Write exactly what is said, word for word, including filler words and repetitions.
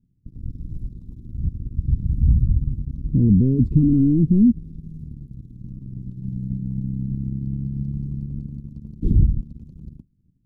All the birds coming around for him.